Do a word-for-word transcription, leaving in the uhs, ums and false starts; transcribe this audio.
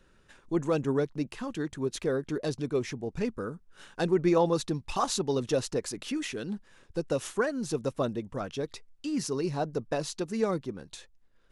would run directly counter to its character as negotiable paper, and would be almost impossible of just execution, that the friends of the funding project easily had the best of the argument.